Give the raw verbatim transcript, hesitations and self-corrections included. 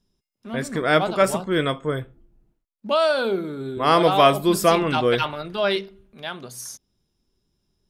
Nu, Hai nu, ai apucat să pui înapoi. Bă! Mamă, v-ați dus amândoi. amândoi. Ne-am dus.